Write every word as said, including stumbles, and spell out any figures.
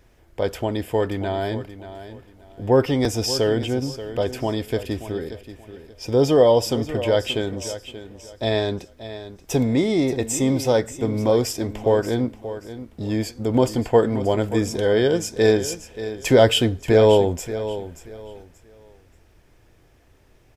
by twenty forty-nine, working as a surgeon by twenty fifty-three. So those are all some projections, and to me it seems like the most important use, the most important one of these areas is to actually build